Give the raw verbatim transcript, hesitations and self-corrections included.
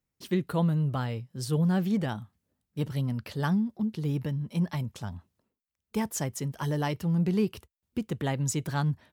Willkommen bei Sona Vida. Wir bringen Klang und Leben in Einklang. Derzeit sind alle Leitungen belegt. Bitte bleiben Sie dran